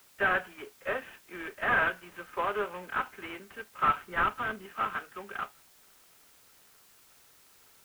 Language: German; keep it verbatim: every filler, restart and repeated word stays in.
Da die F Ö R diese Forderung ablehnte, brach Japan die Verhandlung ab.